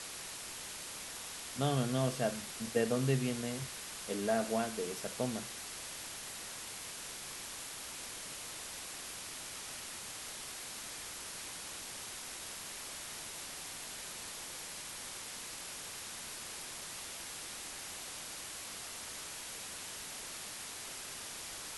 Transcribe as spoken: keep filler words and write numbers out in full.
No, no, no, o sea, ¿de dónde viene el agua de esa toma?